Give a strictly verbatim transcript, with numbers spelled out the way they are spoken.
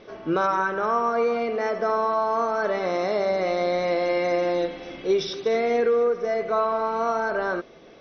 معنای نداره عشق روزگارم